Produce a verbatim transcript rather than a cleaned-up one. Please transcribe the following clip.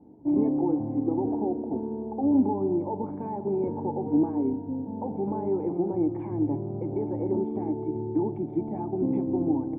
Ngeqozi lobokhokho umbongi obuhaya kungekho ovumayo ovumayo evuma ngekhanda eveza elomhlathi lokugigitha komphefumulo